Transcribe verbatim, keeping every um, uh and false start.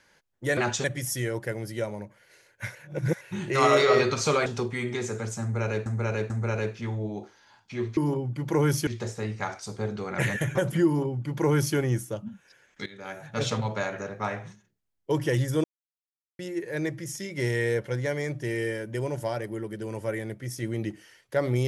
Gli Minaccio- N P C, ok, come si chiamano? No, no, io ho detto E solo accento più inglese per sembrare, sembrare, sembrare più, più, più, più più professionista, testa di cazzo, perdonami. più, più professionista. Dai, lasciamo perdere, vai. Ok, ci sono N P C che praticamente devono fare quello che devono fare gli N P C, quindi camminano.